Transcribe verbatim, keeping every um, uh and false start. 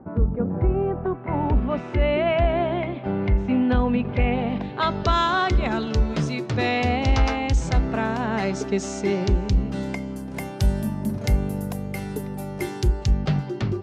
O que eu sinto por você, se não me quer, apague a luz e peça pra esquecer.